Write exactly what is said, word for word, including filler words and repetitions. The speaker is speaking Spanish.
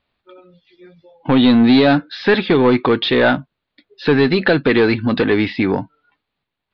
Hoy en día, Sergio Goycochea se dedica al periodismo televisivo.